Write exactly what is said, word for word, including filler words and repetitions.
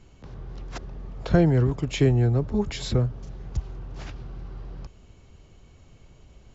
таймер выключения на полчаса